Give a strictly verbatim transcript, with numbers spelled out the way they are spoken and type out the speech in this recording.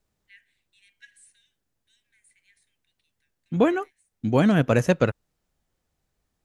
Bueno, bueno, me parece perfecto.